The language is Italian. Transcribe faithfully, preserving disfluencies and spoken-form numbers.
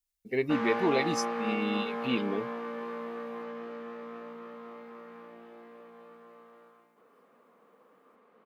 Incredibile, tu l'hai visti i film?